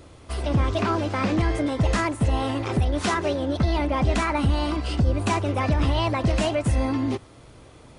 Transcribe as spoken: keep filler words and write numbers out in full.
Think I can only find a note to make you understand. I sing it softly in your ear and grab you by the hand. Keep it stuck inside your head like your favorite tune.